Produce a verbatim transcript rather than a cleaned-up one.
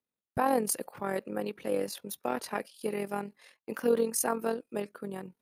Balance acquired many players from Spartak Yerevan, including Samvel Melkonyan.